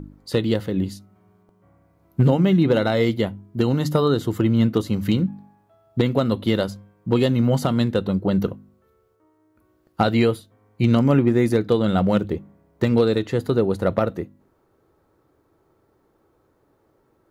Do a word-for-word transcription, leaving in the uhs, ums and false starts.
sería feliz. ¿No me librará ella de un estado de sufrimiento sin fin? Ven cuando quieras, voy animosamente a tu encuentro. Adiós, y no me olvidéis del todo en la muerte. Tengo derecho a esto de vuestra parte.